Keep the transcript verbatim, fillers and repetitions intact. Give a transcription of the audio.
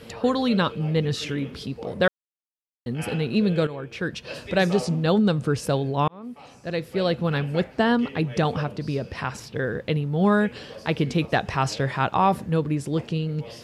totally not ministry people. They're and they even go to our church, but I've just known them for so long that I feel like when I'm with them, I don't have to be a pastor anymore. I can take that pastor hat off. Nobody's looking